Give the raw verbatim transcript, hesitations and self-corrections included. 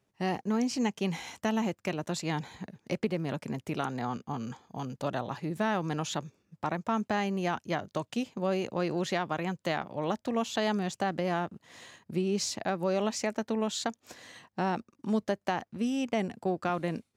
No ensinnäkin tällä hetkellä tosiaan epidemiologinen tilanne on, on, on todella hyvä, on menossa parempaan päin ja, ja toki voi, voi uusia variantteja olla tulossa ja myös tämä B A viisi voi olla sieltä tulossa, äh, mutta että viiden kuukauden